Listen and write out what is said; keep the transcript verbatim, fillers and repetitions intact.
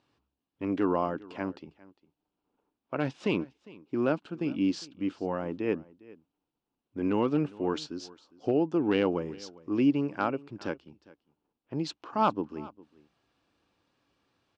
in Girard County. But I think he left for the east before I did. The northern forces hold the railways leading out of Kentucky, and he's probably